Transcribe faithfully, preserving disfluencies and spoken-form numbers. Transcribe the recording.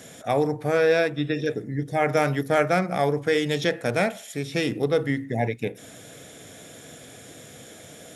Avrupa'ya gidecek, yukarıdan yukarıdan Avrupa'ya inecek kadar şey, şey, o da büyük bir hareket.